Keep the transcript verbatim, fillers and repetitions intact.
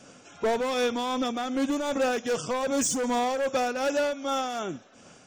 بابا امامه، من میدونم رگ خواب شما رو بلدم من.